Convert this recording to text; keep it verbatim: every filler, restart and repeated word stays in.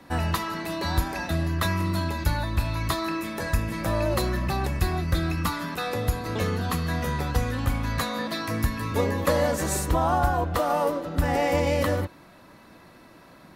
Well, there's a small boat made of